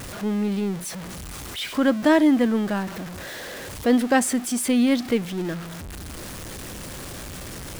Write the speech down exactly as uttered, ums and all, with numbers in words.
cu umilință și cu răbdare îndelungată, pentru ca să ți se ierte vina.